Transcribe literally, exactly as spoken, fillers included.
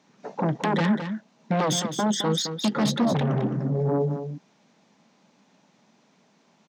cultura, los usos y costumbres.